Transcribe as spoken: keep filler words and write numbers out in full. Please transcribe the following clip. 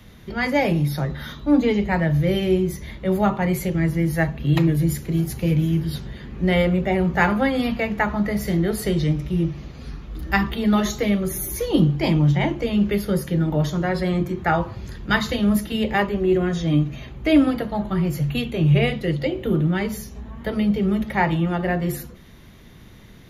Mas é isso, olha, um dia de cada vez, eu vou aparecer mais vezes aqui, meus inscritos queridos, né, me perguntaram, Vânia, o que é que tá acontecendo? Eu sei, gente, que aqui nós temos, sim, temos, né, tem pessoas que não gostam da gente e tal, mas tem uns que admiram a gente. Tem muita concorrência aqui, tem haters, tem tudo, mas também tem muito carinho, eu agradeço